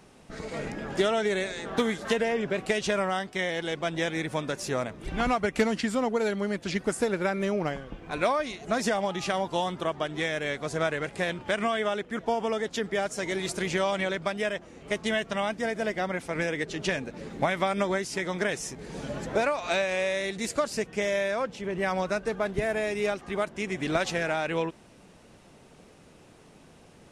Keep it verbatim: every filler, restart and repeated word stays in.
Ti volevo dire, tu chiedevi perché c'erano anche le bandiere di Rifondazione. No, no, perché non ci sono quelle del Movimento cinque Stelle tranne una. Allora, noi, noi siamo diciamo contro a bandiere, cose varie, perché per noi vale più il popolo che c'è in piazza che gli striscioni o le bandiere che ti mettono avanti alle telecamere e far vedere che c'è gente, come fanno questi ai congressi. Però eh, il discorso è che oggi vediamo tante bandiere di altri partiti, di là c'era Rivoluzione.